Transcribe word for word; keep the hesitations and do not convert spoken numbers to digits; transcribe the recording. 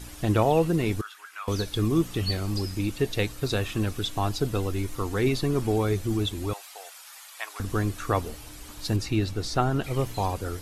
and all the neighbors would know that to move to him would be to take possession of responsibility for raising a boy who is willful and would bring trouble, since he is the son of a father